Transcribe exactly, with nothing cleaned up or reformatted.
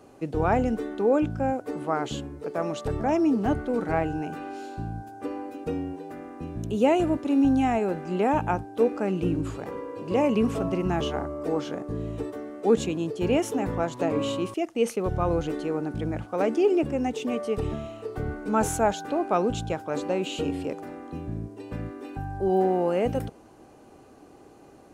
индивидуален только ваш, потому что камень натуральный. Я его применяю для оттока лимфы, для лимфодренажа кожи. Очень интересный охлаждающий эффект. Если вы положите его, например, в холодильник и начнете массаж, то получите охлаждающий эффект. О, этот